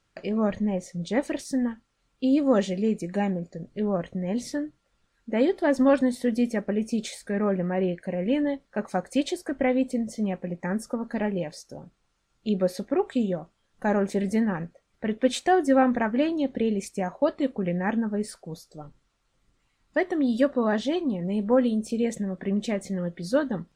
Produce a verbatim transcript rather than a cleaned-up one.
и лорд Нельсон Джефферсона и его же леди Гамильтон и лорд Нельсон дают возможность судить о политической роли Марии Каролины как фактической правительницы Неаполитанского королевства, ибо супруг ее, король Фердинанд, предпочитал делам правления прелести охоты и кулинарного искусства. В этом ее положении наиболее интересным и примечательным эпизодом